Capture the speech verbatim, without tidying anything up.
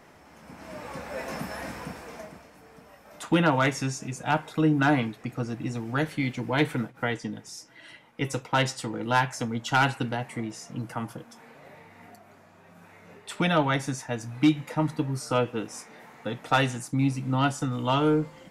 Twin Oasis is aptly named because it is a refuge away from that craziness. It's a place to relax and recharge the batteries in comfort. Twin Oasis has big, comfortable sofas. It plays its music nice and low.